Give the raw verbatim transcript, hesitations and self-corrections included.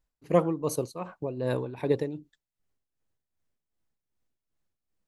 فراخ بالبصل صح ولا ولا حاجة تاني؟